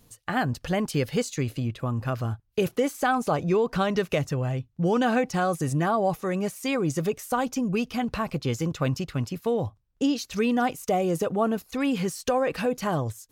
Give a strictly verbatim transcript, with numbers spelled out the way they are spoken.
and plenty of history for you to uncover. If this sounds like your kind of getaway, Warner Hotels is now offering a series of exciting weekend packages in twenty twenty-four. Each three-night stay is at one of three historic hotels,